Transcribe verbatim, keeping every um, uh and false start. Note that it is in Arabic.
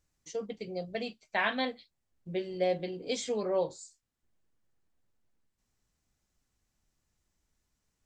شوربة الجمبري بتتعمل بال... بالقشر والراس.